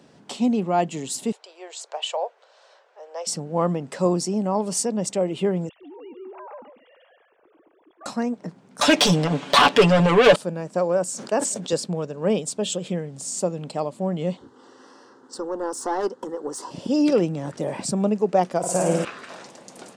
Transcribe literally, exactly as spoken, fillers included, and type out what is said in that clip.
Kenny Rogers' fifty-year special, uh, nice and warm and cozy, and all of a sudden I started hearing this clank, uh, clicking and popping on the roof, and I thought, well, that's, that's just more than rain, especially here in Southern California. So I went outside, and it was hailing out there, so I'm going to go back outside.